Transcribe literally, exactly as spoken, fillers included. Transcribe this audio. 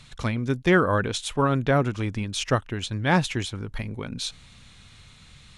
claimed that their artists were undoubtedly the instructors and masters of the penguins.